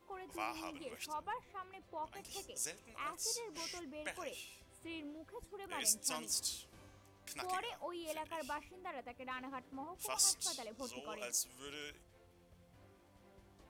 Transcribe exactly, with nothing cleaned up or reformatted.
করে তুলে নিয়ে গিয়ে সবার সামনে পকেট থেকে অ্যাসিডের বোতল বের করে স্ত্রীর মুখে ছুঁড়ে মারেন স্বামী। পরে ওই এলাকার বাসিন্দারা তাকে রানাঘাট মহকুমা হাসপাতালে ভর্তি করেন।